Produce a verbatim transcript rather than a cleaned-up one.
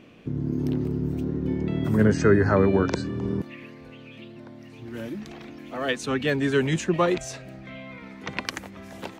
I'm gonna show you how it works. You ready? All right, so again, these are NutriBytes.